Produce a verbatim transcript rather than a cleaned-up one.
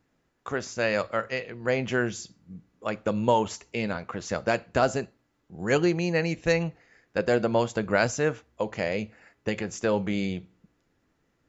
Chris Sale or Rangers like the most in on Chris Sale. That doesn't really mean anything that they're the most aggressive. Okay, they could still be